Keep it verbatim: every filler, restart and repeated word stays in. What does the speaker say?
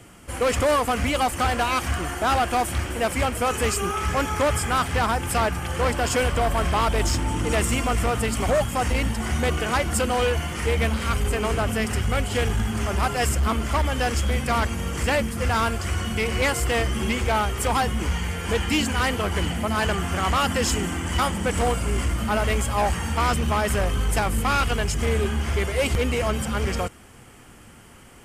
Durch Tore von Birovka in der achten, Berbatov in der vierundvierzigsten und kurz nach der Halbzeit durch das schöne Tor von Babic in der siebenundvierzigsten Hochverdient mit drei zu null gegen achtzehnhundertsechzig München und hat es am kommenden Spieltag selbst in der Hand, die erste Liga zu halten. Mit diesen Eindrücken von einem dramatischen, kampfbetonten, allerdings auch phasenweise zerfahrenen Spiel gebe ich in die uns angeschlossen.